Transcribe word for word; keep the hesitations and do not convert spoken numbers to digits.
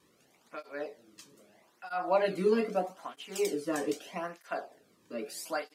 But wait. Uh, what I do like about the Ponche is that it can cut, like, slightly